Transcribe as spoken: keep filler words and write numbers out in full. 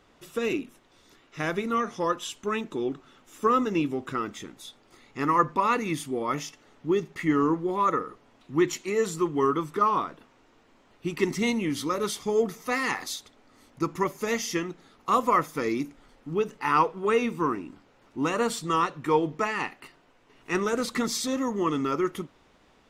faith, having our hearts sprinkled from an evil conscience, and our bodies washed with pure water, which is the word of God. He continues, let us hold fast the profession of our faith without wavering. Let us not go back. And let us consider one another to